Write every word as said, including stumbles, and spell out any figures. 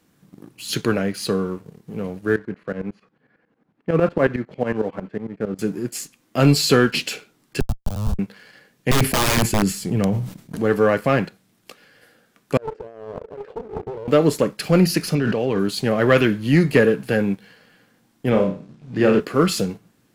super nice or, you know, very good friends. You know, that's why I do coin roll hunting, because it, it's unsearched. To, any finds is, you know, whatever I find. But uh, that was like twenty-six hundred dollars. You know, I'd rather you get it than, you know, the other person.